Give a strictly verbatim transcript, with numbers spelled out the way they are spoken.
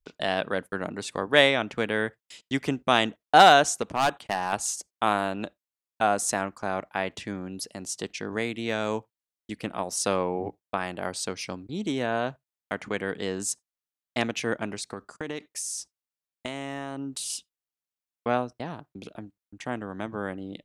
at Redford underscore Ray on Twitter. You can find us, the podcast, on uh, SoundCloud, iTunes, and Stitcher Radio. You can also find our social media. Our Twitter is amateur underscore critics. And, well, yeah, I'm, I'm trying to remember any